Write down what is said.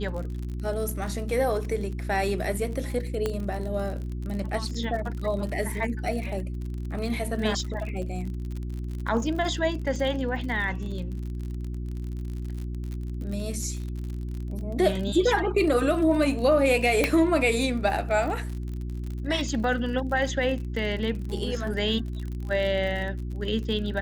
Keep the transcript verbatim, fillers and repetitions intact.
هي برضه خلاص، ما عشان كده قلت لك، فيبقى زيادة الخير خيرين بقى، اللي هو ما نبقاش خلاص عشان مثلا برضه اه كل متأزمين حاجة في أي حاجة، عاملين حسابنا على ماشي كل طيب، حاجة يعني. عاوزين بقى شوية تسالي واحنا قاعدين، ماشي، ده يعني دي بقى شوية ممكن نقول لهم هما يجوا وهي جاية، هما جايين بقى، فاهمة؟ ماشي برضه نقول لهم بقى شوية لب ايه مثلا؟ وسوداني و... وايه تاني بقى